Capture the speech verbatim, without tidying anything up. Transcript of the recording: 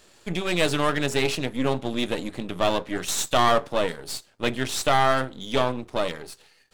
What are you doing as an organization if you don't believe that you can develop your star players, like your star young players?